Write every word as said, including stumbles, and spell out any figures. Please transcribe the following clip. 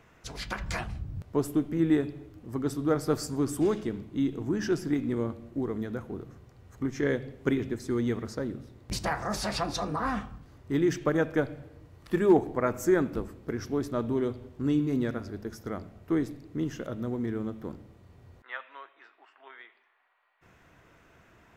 поступили в государства с высоким и выше среднего уровня доходов, включая прежде всего Евросоюз. И лишь порядка трех процентов пришлось на долю наименее развитых стран, то есть меньше одного миллиона тонн. Ни одно из условий